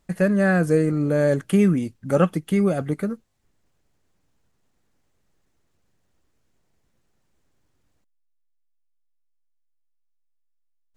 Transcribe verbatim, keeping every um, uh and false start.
تانية زي ال- الكيوي، جربت الكيوي قبل كده؟